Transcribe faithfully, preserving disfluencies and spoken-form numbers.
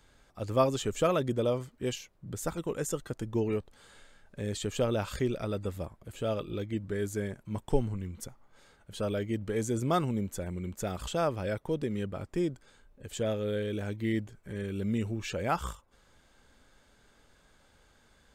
הדבר הזה שאפשר להגיד עליו, יש בסך הכל עשר קטגוריות שאפשר להכיל על הדבר. אפשר להגיד באיזה מקום הוא נמצא. אפשר להגיד באיזה זמן הוא נמצא. אם הוא נמצא עכשיו, היה קודם, יהיה בעתיד. אפשר להגיד למי הוא שייך.